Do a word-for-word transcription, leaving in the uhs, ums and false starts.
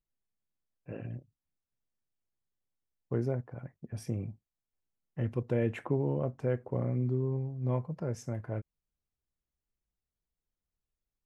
É, pois é, cara. E assim, é hipotético até quando não acontece, né, cara?